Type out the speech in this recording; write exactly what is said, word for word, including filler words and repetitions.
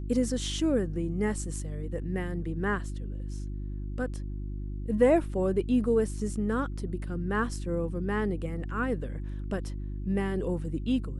It is assuredly necessary that man be masterless, but therefore the egoist is not to become master over man again either, but man over the egoist.